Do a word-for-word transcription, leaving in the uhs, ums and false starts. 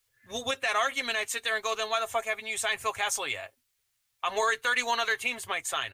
well, with that argument, I'd sit there and go, then why the fuck haven't you signed Phil Kessel yet? I'm worried thirty-one other teams might sign him.